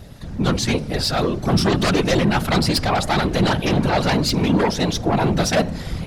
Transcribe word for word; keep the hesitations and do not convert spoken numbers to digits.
Doncs sí, és el consultori d'Helena Francis, que va estar a l'antena entre els anys mil nou-cents quaranta-set